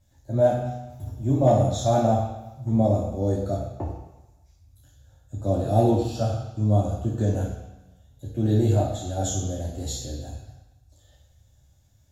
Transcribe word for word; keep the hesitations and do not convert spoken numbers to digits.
Tämä Jumalan sana, Jumalan poika, joka oli alussa Jumalan tykönä ja tuli lihaksi ja asui meidän keskellä.